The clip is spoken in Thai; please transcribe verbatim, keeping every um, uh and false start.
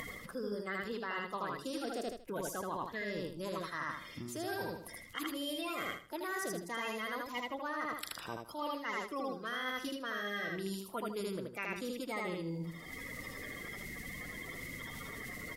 คือนางพยาบาลก่อนที่เขาจะตรวจสวอปให้เนี่ยแหละค่ะซึ่งอันนี้เนี่ยก็น่าสนใจนะน้องแท็บเพราะว่าคนหลายกลุ่มมากที่มามีคนนึงเหมือนกันที่พี่ดาริน